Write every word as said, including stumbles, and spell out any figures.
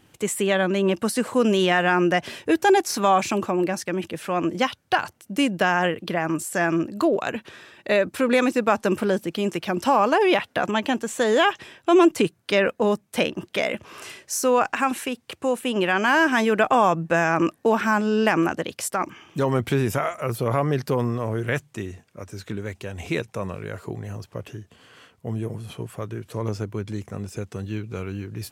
taktiserande, inget positionerande, utan ett svar som kom ganska mycket från hjärtat. Det är där gränsen går. Eh, problemet är bara att en politiker inte kan tala ur hjärtat. Man kan inte säga vad man tycker och tänker. Så han fick på fingrarna, han gjorde avbön och han lämnade riksdagen. Ja, men precis. Alltså, Hamilton har ju rätt i att det skulle väcka en helt annan reaktion i hans parti om Jomshof hade uttalat sig på ett liknande sätt om judar och judiskt